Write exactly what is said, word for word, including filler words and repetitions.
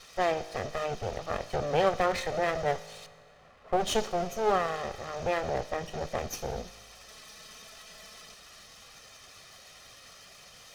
再长大一点的话，就没有当时那样的同吃同住啊，然后那样的单纯的感情。